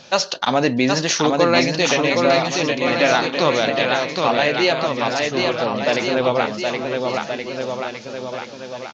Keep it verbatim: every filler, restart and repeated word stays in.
just আমাদের বিজনেসটা শুরু করার আগে কিন্তু এটা নিয়ে এটা রাখতে হবে, এটা রাখতে হবে, ফালাই দিয়ে আমরা ফালাই দিয়ে আমরা তারিখে বাবা তারিখে বাবা তারিখে বাবা